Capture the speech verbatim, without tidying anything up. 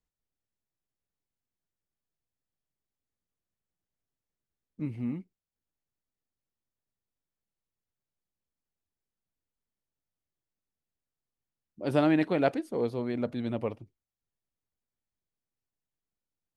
Ujú. ¿Esa no viene con el lápiz o eso el lápiz viene aparte?